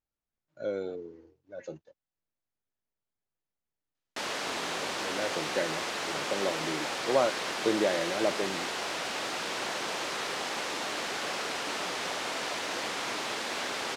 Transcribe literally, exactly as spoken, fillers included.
เออน่าสนใจน่าสนใจนะเราต้องลองดูเพราะว่าส่วนใหญ่อะนะเราเป็น